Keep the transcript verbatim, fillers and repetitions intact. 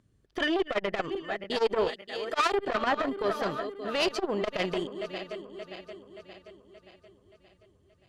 త్రిల్లి పడడం, ఏదో కారు ప్రమాదం కోసం వేచి ఉండకండి.